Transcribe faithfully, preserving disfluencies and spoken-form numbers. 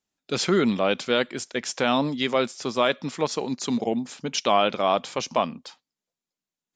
Das Höhenleitwerk ist extern jeweils zur Seitenflosse und zum Rumpf mit Stahldraht verspannt.